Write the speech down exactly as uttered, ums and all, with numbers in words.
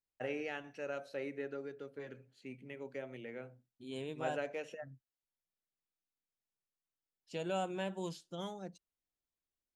अरे ये आंसर आप सही दे दोगे तो फिर सीखने को क्या मिलेगा? ये भी बात। मजा कैसे? चलो अब मैं पूछता हूँ। अच्छा,